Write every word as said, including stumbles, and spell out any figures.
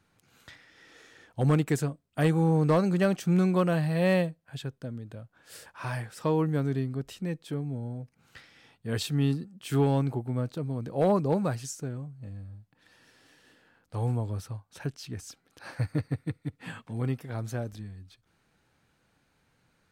어머니께서 아이고 넌 그냥 줍는 거나 해 하셨답니다. 아유 서울 며느리인 거 티냈죠 뭐. 열심히 주워온 고구마 쪄먹었는데 어 너무 맛있어요. 예. 너무 먹어서 살찌겠습니다. 어머니께 감사드려야죠.